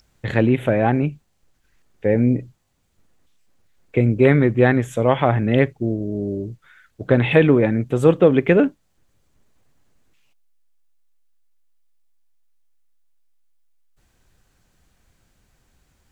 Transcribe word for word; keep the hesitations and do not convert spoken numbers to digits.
خليفة يعني. فاهمني. كان جامد يعني الصراحة هناك و... وكان حلو يعني. انت زرته قبل كده؟